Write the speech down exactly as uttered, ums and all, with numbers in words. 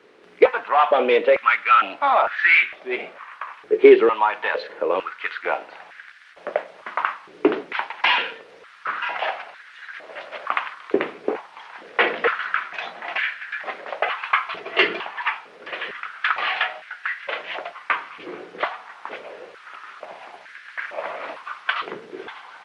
Get the drop on me and take my gun. Oh, see, see. The keys are on my desk, along with Kit's guns.